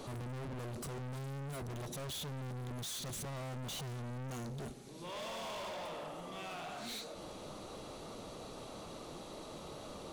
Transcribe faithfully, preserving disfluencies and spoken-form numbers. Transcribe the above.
قال مولى الكونين أبو القاسم المصطفى محمد